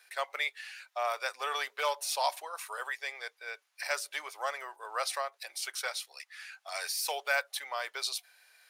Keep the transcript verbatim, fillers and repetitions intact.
company uh, that literally built software for everything that, that has to do with running a, a restaurant and successfully. I uh, sold that to my business